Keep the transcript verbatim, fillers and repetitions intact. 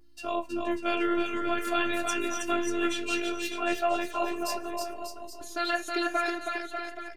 To often do better over my finances, my relationships, my health. So let's get back.